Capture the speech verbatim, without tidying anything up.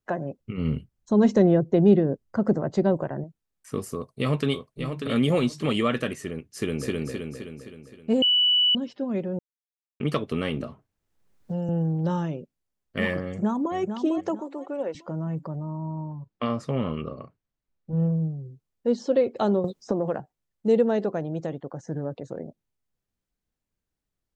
かに。うん。その人によって見る角度は違うからね。そうそう。いや、本当に、いや、本当に、日本一とも言われたりする、するんで、するんで、するんで、するんで、するんで。えー、そんな人がいるん見たことないんだ。うーん、ない。えー、名前聞いたことぐらいしかないかな。ああ、そうなんだ。うん。え、それ、あの、そのほら、寝る前とかに見たりとかするわけ、そういうの。